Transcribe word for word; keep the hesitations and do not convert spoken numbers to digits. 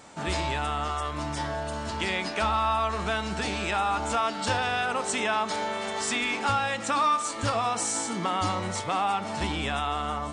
Si aitos dos mans par triam.